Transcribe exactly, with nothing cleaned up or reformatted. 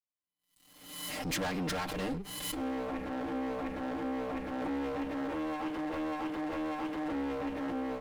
and drag and drop it in.